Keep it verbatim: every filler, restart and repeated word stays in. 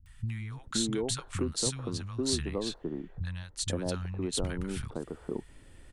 New York scoops up from the sewers of other cities and adds to its own newspaper filth.